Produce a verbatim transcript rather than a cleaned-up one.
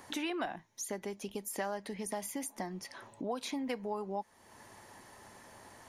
"Dreamer," said the ticket seller to his assistant, watching the boy walk.